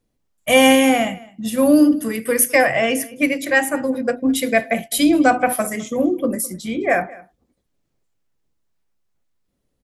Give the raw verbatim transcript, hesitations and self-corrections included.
É, junto, e por isso que é, é isso que eu queria tirar essa dúvida contigo. É pertinho, dá para fazer junto nesse dia?